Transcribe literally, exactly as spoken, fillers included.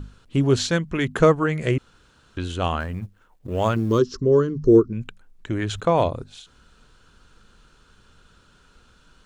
He was simply covering a design, one much more important to his cause.